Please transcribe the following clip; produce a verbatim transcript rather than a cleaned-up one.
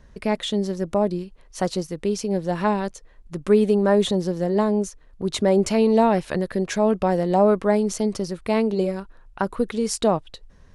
actions of the body, such as the beating of the heart, the breathing motions of the lungs, which maintain life and are controlled by the lower brain centers of ganglia, are quickly stopped.